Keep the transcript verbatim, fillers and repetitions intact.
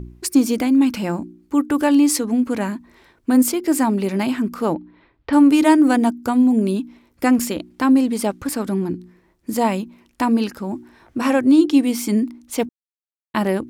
स्निजिदाइन मायथाइयाव पुर्तगालनि सुबुंफोरा मोनसे गोजाम लिरनाय हांखोआव थम्बिरान वनक्कम मुंनि गांसे तामिल बिजाब फोसावदोंमोन, जाय तामिलखौ भारतनि गिबिसिन सेबखांगिरि आरो